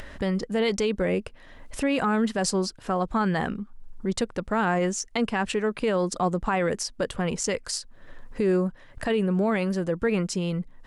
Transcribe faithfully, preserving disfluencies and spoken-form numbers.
happened that at daybreak three armed vessels fell upon them, retook the prize, and captured or killed all the pirates but twenty-six, who, cutting the moorings of their brigantine,